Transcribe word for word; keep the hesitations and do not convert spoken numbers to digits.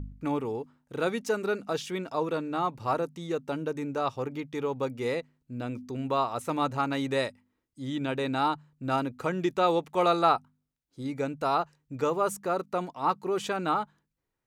ನವ್ರು ರವಿಚಂದ್ರನ್ ಅಶ್ವಿನ್ ಅವ್ರನ್ನ ಭಾರತೀಯ ತಂಡದಿಂದ ಹೊರ್ಗಿಟ್ಟಿರೋ ಬಗ್ಗೆ ನಂಗ್ ತುಂಬಾ ಅಸಮಾಧಾನ ಇದೆ. ಈ ನಡೆನ ನಾನ್ ಖಂಡಿತ ಒಪ್ಕೊಳಲ್ಲ. ಹೀಗಂತ ಗವಾಸ್ಕರ್ ತಮ್ ಆಕ್ರೋಶನ